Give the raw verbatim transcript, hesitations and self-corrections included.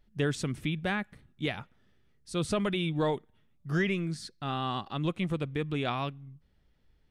there's some feedback. Yeah. So somebody wrote, greetings, uh, I'm looking for the bibliog...